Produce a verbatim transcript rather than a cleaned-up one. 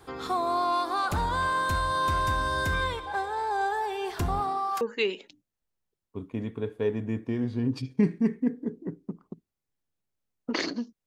Hò ơi, ơi, hò. Por quê? Porque ele prefere deter gente.